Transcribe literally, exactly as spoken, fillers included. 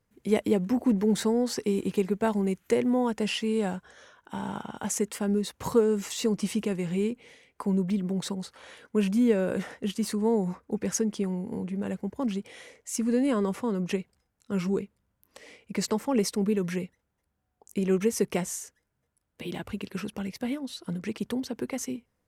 Il y a il y a beaucoup de bon sens et et quelque part, on est tellement attaché à à à cette fameuse preuve scientifique avérée qu'on oublie le bon sens. Moi, je dis, heu, je dis souvent aux aux personnes qui ont ont du mal à comprendre, je dis: «Si vous donnez à un enfant un objet, un jouet, et que cet enfant laisse tomber l'objet et l'objet se casse, beh, il a appris quelque chose par l'expérience. Un objet qui tombe, ça peut casser.